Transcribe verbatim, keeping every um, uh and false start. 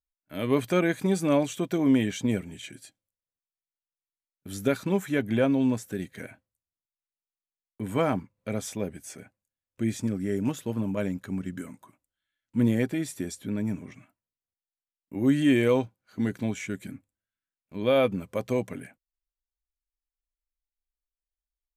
А во-вторых, не знал, что ты умеешь нервничать». Вздохнув, я глянул на старика. «Вам расслабиться», — пояснил я ему, словно маленькому ребенку. «Мне это, естественно, не нужно». «Уел», — хмыкнул Щукин. «Ладно, потопали».